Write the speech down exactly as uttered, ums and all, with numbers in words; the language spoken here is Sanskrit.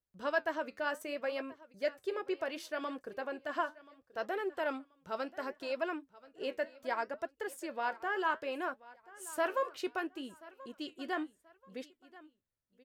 भवतः विकासे वयं यत्किमपि परिश्रमं कृतवन्तः, तदनन्तरं भवन्तः केवलं एतत् त्यागपत्रस्य वार्तालापेन सर्वं क्षिपन्ति इति इदं विश्